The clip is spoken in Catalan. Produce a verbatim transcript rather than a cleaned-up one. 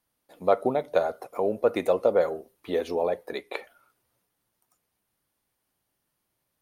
Va connectat a un petit altaveu piezoelèctric.